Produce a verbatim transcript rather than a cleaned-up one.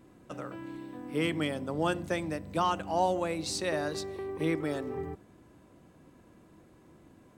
other. Amen. The one thing that God always says, amen,